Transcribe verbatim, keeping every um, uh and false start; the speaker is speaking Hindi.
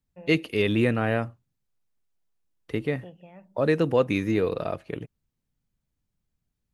हम्म। एक एलियन आया, ठीक है, ठीक है। और ये तो बहुत इजी होगा आपके लिए।